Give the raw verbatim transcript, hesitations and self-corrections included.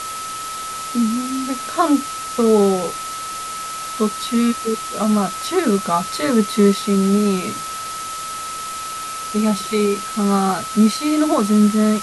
うん、で、関東と中部、あ、まあ、中部か。中部中心に、東かな。西の方全然